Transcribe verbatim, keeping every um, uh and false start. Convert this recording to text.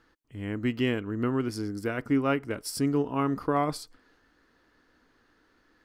and begin. Remember, this is exactly like that single arm cross.